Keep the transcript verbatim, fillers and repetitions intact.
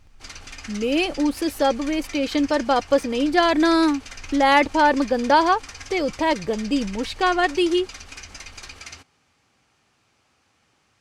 में उस subway station पर बापस नेईं जा'रना आं। प्लेटफार्म गंदा हा ते उत्थै गंदी मुश्क आवा'रदी ही।